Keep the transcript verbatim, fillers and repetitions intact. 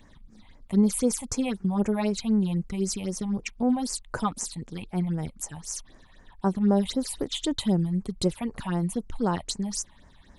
the necessity of moderating the enthusiasm which almost constantly animates us, are the motives which determine the different kinds of politeness